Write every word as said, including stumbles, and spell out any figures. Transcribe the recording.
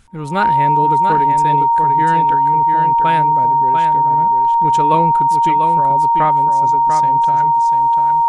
It was not handled according to any coherent or uniform plan by the British government, which alone could speak for all the provinces at the same time.